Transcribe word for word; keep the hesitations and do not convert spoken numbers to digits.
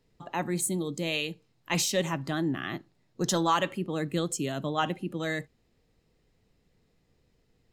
every single day, I should have done that, which a lot of people are guilty of. A lot of people are